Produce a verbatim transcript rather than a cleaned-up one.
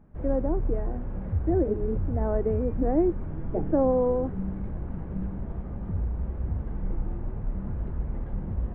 Philadelphia, Philly nowadays, right? Yeah. So